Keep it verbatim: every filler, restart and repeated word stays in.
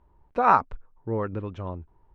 "Stop!" roared Little John.